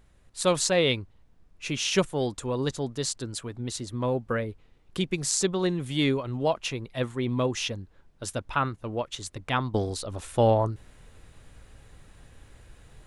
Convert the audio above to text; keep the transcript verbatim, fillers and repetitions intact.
So saying, she shuffled to a little distance with Missus Mowbray, keeping Sybil in view and watching every motion, as the panther watches the gambols of a fawn.